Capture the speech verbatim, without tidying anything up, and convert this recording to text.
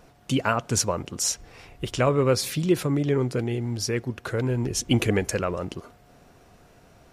die Art des Wandels. Ich glaube, was viele Familienunternehmen sehr gut können, ist inkrementeller Wandel.